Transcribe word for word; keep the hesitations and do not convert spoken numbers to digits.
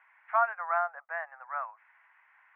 Trotted around a bend in the road.